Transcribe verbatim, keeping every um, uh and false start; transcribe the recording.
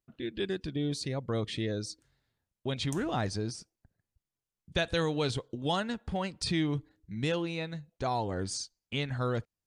do, do, do, do, do, see how broke she is. When she realizes that there was one point two million dollars in her account.